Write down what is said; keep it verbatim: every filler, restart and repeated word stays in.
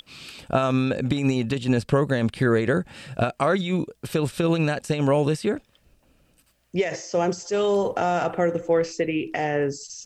um, being the Indigenous Program Curator. Uh, are you fulfilling that same role this year? Yes, so I'm still uh, a part of the Forest City as